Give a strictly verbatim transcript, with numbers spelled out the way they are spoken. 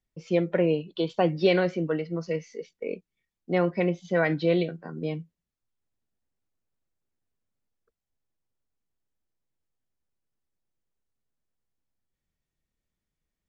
siempre, que está lleno de simbolismos, es este Neon Genesis Evangelion también.